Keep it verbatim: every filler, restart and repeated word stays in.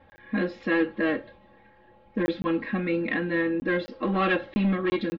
has said that there's one coming, and then there's a lot of FEMA regions